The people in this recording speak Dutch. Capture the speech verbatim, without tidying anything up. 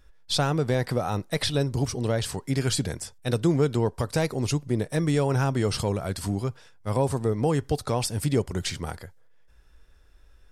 Samen werken we aan excellent beroepsonderwijs voor iedere student. En dat doen we door praktijkonderzoek binnen mbo- en hbo-scholen uit te voeren, waarover we mooie podcast- en videoproducties maken.